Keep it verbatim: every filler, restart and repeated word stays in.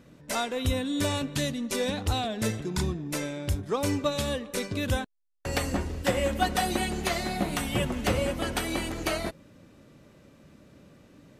அடையெல்லாம் தெரிஞ்ச ஆளுக்கு முன்ன ரொம்ப அழ்த்திக்கிறா. தேவதை எங்கே, என் தேவதை எங்கே?